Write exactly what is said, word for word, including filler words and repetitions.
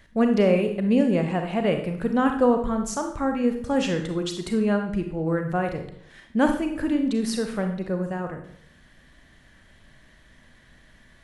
One day, Emilia had a headache and could not go upon some party of pleasure to which the two young people were invited. Nothing could induce her friend to go without her.